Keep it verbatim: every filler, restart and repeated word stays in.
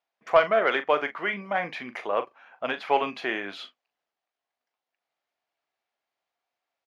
primarily by the Green Mountain Club and its volunteers.